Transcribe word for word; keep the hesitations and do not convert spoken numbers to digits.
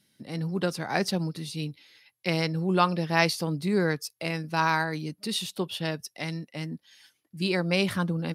En hoe dat eruit zou moeten zien. En hoe lang de reis dan duurt. En waar je tussenstops hebt. En, en wie er mee gaan doen en